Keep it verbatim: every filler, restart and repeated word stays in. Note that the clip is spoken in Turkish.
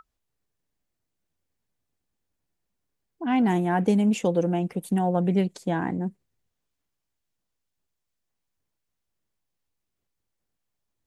Aynen ya, denemiş olurum, en kötü ne olabilir ki yani.